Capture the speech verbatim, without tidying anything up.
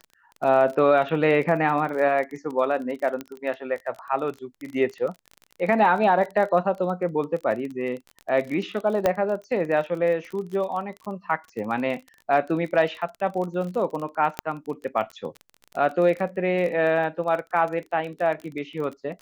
আহ, তো আসলে এখানে আমার আহ, কিছু বলার নেই, কারণ তুমি আসলে একটা ভালো যুক্তি দিয়েছো। এখানে আমি আরেকটা কথা তোমাকে বলতে পারি যে আহ, গ্রীষ্মকালে দেখা যাচ্ছে যে আসলে সূর্য অনেকক্ষণ থাকছে, মানে আহ, তুমি প্রায় সাতটা পর্যন্ত কোনো কাজ কাম করতে পারছো। আহ, তো এক্ষেত্রে আহ, তোমার কাজের টাইমটা আর কি বেশি হচ্ছে।